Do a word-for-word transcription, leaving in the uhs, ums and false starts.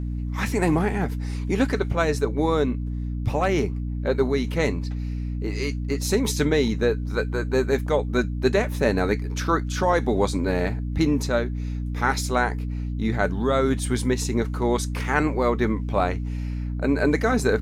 I think they might have. You look at the players that weren't playing at the weekend. It, it, it seems to me that, that, that, that they've got the, the depth there now. They, tri- Tribal wasn't there. Pinto, Paslak. You had Rhodes was missing, of course. Cantwell didn't play. And and the guys that have